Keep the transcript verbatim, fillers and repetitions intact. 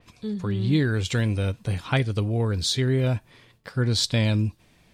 mm-hmm. for years during the, the height of the war in Syria, Kurdistan,